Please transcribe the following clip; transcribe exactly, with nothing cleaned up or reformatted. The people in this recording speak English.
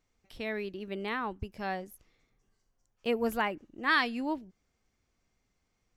carried even now, because it was like, nah, you will